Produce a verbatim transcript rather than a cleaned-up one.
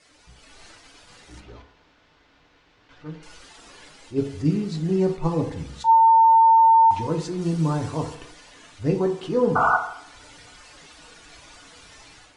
If these Neapolitans rejoicing in my heart, they would kill me.